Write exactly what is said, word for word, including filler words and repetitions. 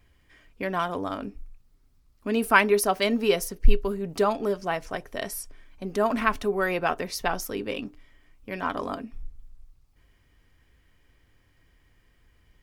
you're not alone. When you find yourself envious of people who don't live life like this and don't have to worry about their spouse leaving, you're not alone.